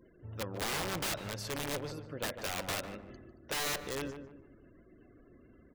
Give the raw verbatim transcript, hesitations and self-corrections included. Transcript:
the wrong button, assuming it was the projectile button, that is